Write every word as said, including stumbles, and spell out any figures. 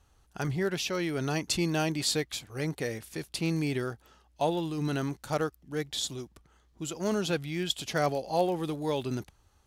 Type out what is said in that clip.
I'm here to show you a nineteen ninety-six Renke fifteen meter all-aluminum cutter-rigged sloop whose owners have used to travel all over the world in the